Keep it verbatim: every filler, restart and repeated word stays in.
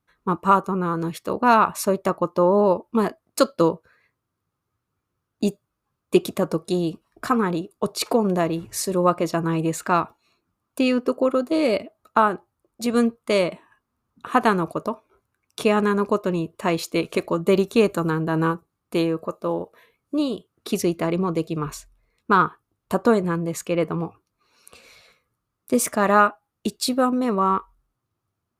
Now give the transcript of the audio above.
まあ、パートナーの人がそういったことを、まあ、ちょっと言ってきたとき、かなり落ち込んだりするわけじゃないですか。っていうところで、あ、自分って肌のこと、毛穴のことに対して結構デリケートなんだなっていうことに気づいたりもできます。まあ、例えなんですけれども。ですから、一番目は、